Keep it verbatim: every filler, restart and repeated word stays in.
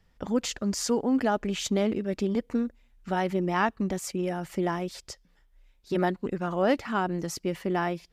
rutscht uns so unglaublich schnell über die Lippen, weil wir merken, dass wir vielleicht jemanden überrollt haben, dass wir vielleicht